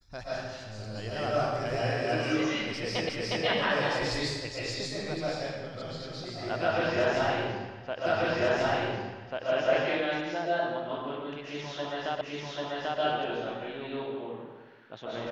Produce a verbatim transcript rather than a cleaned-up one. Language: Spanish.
¿Sabes que en la isla no todo el mundo tiene una etapa, tiene una etapa, pero se han perdido las organizaciones